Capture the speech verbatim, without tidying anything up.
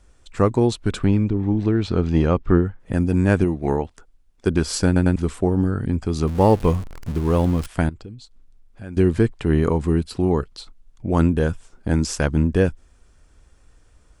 Struggles between the rulers of the upper and the netherworld, the descendant of the former into Xibalba, the realm of phantoms, and their victory over its lords, one death and seven death.